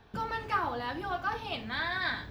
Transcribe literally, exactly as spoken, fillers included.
ก็มันเก่าแล้วพี่โอ๊ตก็เห็นน่ะ